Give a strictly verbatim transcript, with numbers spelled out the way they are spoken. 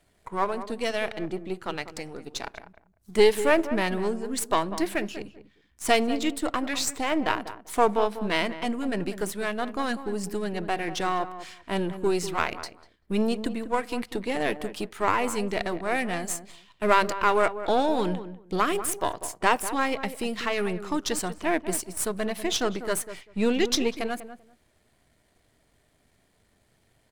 growing together and deeply connecting with each other. Different men will respond differently. So I need you to understand that for both men and women, because we are not going who is doing a better job and who is right. We need to be working together to keep rising the awareness around our own blind spots. That's why I think hiring coaches or therapists is so beneficial, because you literally cannot